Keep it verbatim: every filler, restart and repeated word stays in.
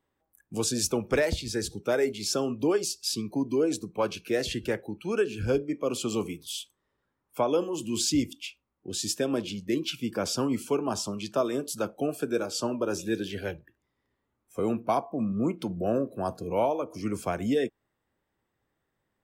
Vocês estão prestes a escutar a edição duzentos e cinquenta e dois do podcast que é Cultura de Rugby para os seus ouvidos. Falamos do C I F T, o Sistema de Identificação e Formação de Talentos da Confederação Brasileira de Rugby. Foi um papo muito bom com a Turola, com o Júlio Faria.